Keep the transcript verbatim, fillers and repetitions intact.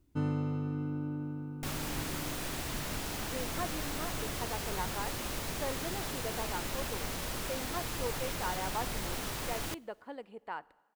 जेव्हा जेव्हा एखादा कलाकार सर्जनशीलता दाखवतो तेव्हा श्रोते टाळ्या वाजवून त्याची दखल घेतात.